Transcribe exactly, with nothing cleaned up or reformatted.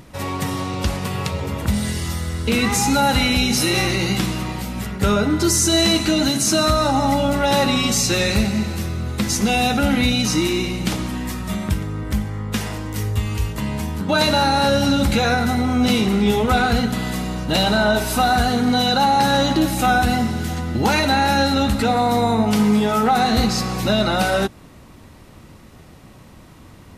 It's not easy going to say, cause it's already said. It's never easy. When I look out in your eyes, then I find that I define. When I look on your eyes, then I